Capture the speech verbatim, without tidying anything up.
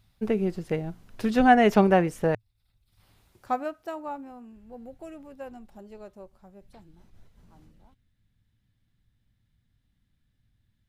선택해 주세요. 둘 중 하나의 정답이 있어요. 가볍다고 하면 뭐 목걸이보다는 반지가 더 가볍지 않나? 아닌가?